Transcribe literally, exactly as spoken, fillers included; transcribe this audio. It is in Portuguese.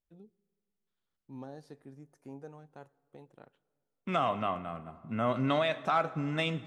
mas acredito que ainda não é tarde para entrar. Não, não, não, não. Não, não é tarde nem